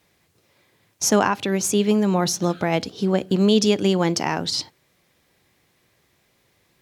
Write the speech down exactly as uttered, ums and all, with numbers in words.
So after receiving the morsel of bread, he w- immediately went out.